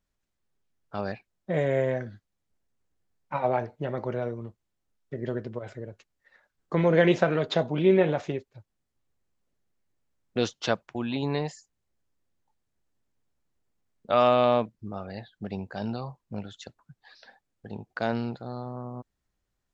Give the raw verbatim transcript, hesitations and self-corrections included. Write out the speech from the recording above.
A ver. Eh, ah, vale, ya me acordé de uno, que creo que te puede hacer gracia. ¿Cómo organizan los chapulines la fiesta? Los chapulines. Ah, a ver, brincando. No, los chapulines. Brincando.